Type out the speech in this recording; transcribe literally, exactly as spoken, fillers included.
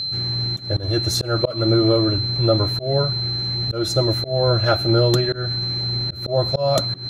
and then hit the center button to move over to number four. Dose number four, half a milliliter at four o'clock.